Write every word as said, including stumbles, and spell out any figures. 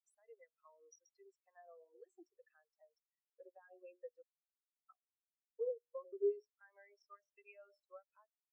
citing their poems, the students can not only listen to the content, but evaluate the delivery. We'll link both of these primary source videos to our podcast.